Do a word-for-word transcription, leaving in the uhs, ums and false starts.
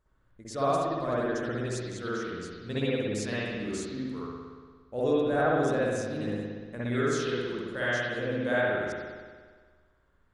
Exhausted by their tremendous exertions, many of them sank into a stupor. Although the battle was at its zenith, and the Earth ship would crash with heavy batteries,